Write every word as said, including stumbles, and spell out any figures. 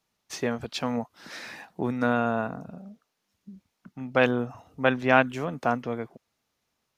insieme, facciamo un, uh, un bel, un bel viaggio, intanto che